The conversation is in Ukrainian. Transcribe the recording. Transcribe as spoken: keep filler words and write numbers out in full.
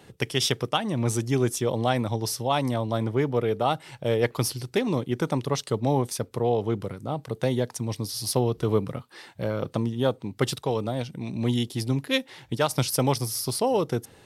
таке ще питання. Ми заділи ці онлайн-голосування, онлайн-вибори, да, як консультативно, і ти там трошки обмовився про вибори, да, про те, як це можна застосовувати в виборах. Там я початково, знаєш, мої якісь думки, ясно, що це можна застосовувати.